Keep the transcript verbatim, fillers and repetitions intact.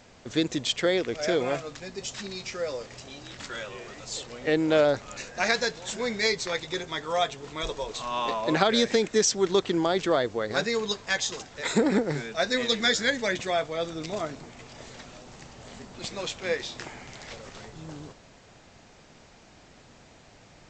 Vintage trailer too, huh? A vintage teeny trailer. Teeny trailer with a swing. And uh, I had that swing made so I could get it in my garage with my other boats. Oh, and okay. How do you think this would look in my driveway? Huh? I think it would look excellent. I think it would look nice in anybody's driveway other than mine. There's no space.